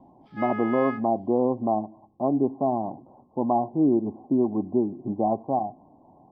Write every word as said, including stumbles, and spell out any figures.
My beloved, my dove, my undefiled, for my head is filled with dirt. He's outside.